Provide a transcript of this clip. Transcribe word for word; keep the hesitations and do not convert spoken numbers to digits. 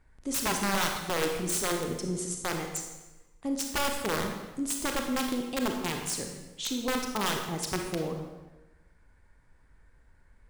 This was not very consoling to Missus Bennet, and therefore, instead of making any answer, she went on as before.